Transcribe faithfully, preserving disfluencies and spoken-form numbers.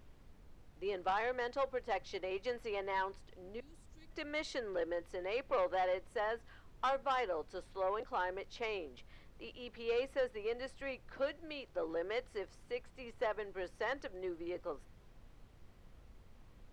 The Environmental Protection Agency announced new strict emission limits in April that it says are vital to slowing climate change. The E P A says the industry could meet the limits if sixty-seven percent of new vehicles